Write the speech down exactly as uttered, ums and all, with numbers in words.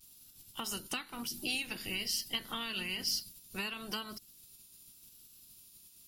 As de takomst ivich is en einleas, wêrom dan it